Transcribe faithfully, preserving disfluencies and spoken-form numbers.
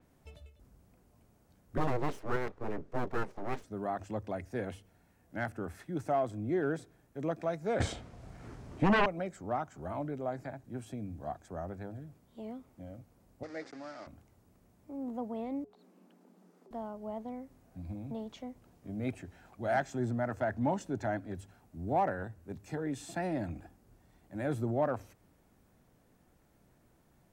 Billy, this rock, when it broke off the rest of the rocks, looked like this. And after a few thousand years, it looked like this. Do you know what makes rocks rounded like that? You've seen rocks rounded, haven't you? Yeah. Yeah. What makes them round? The wind, the weather, mm-hmm. nature. In nature. Well, actually, as a matter of fact, most of the time, it's water that carries sand. And as the water